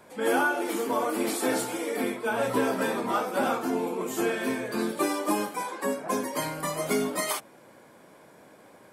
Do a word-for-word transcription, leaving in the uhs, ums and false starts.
Με άλλες μόνησες κηρυκάκια δεν μ' αγαπούσες.